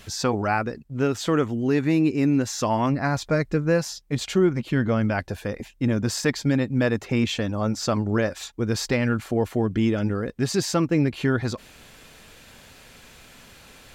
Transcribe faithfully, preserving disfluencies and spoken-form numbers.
so rabid. The sort of living in the song aspect of this, it's true of The Cure going back to faith. You know, the six minute meditation on some riff with a standard four four beat under it. This is something The Cure has